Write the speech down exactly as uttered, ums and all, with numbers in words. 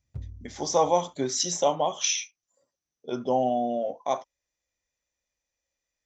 Il faut savoir que si ça marche, heu, dans ap